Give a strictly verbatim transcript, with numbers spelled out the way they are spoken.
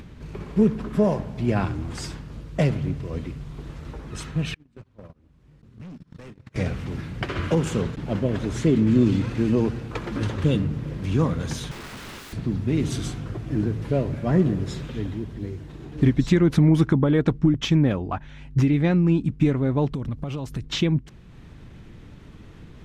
Put four pianos, everybody, especially the horn. Be very careful. Also, about the same music, you know, the ten violas, two basses, and the twelve violins when you play. Репетируется музыка балета Пульчинелла. Деревянный и первая валторна. Пожалуйста, чем...